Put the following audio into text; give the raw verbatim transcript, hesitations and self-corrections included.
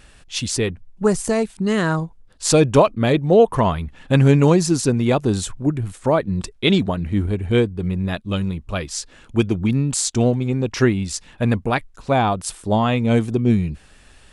She said, "We're safe now." So Dot made more crying, and her noises and the others would have frightened anyone who had heard them in that lonely place, with the wind storming in the trees and the black clouds flying over the moon.